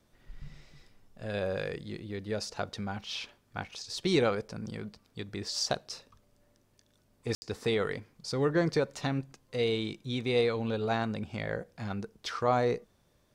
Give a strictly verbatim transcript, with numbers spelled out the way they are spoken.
uh, you you just have to match match the speed of it, and you'd you'd be set. Is the theory. So we're going to attempt a E V A only landing here and try